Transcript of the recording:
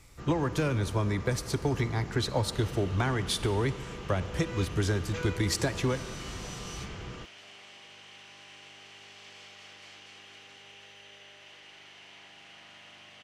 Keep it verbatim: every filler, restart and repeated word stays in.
Laura Dern has won the Best Supporting Actress Oscar for Marriage Story. Brad Pitt was presented with the statuette.